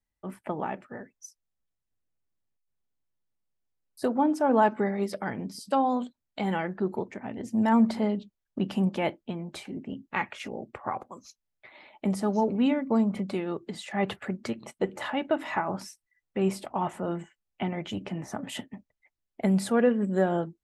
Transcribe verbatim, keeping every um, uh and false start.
of the libraries. So once our libraries are installed and our Google Drive is mounted, we can get into the actual problem. And so what we are going to do is try to predict the type of house based off of energy consumption. And sort of the